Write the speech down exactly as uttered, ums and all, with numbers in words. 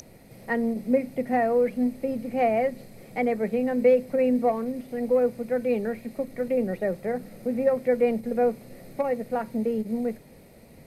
and milk the cows and feed the calves and everything, and bake cream buns and go out for their dinners and cook their dinners out there. We'd be out there then till about five o'clock in the evening with